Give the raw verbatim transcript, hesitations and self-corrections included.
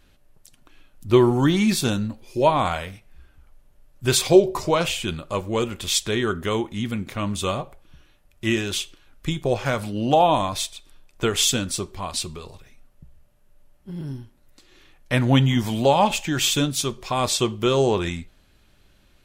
The reason why this whole question of whether to stay or go even comes up is people have lost their sense of possibility. Mm. And when you've lost your sense of possibility,